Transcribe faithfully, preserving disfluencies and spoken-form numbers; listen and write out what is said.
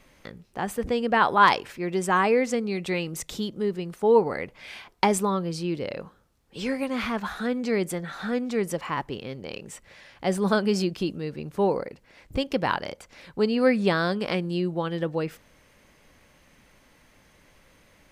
That's the thing about life. Your desires and your dreams keep moving forward as long as you do. You're going to have hundreds and hundreds of happy endings as long as you keep moving forward. Think about it. When you were young and you wanted a boyfriend,